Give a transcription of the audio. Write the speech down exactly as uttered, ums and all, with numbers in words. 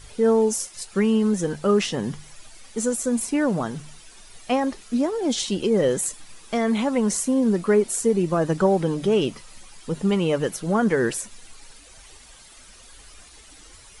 hills, streams, and ocean, is a sincere one. And young as she is, and having seen the great city by the Golden Gate, with many of its wonders,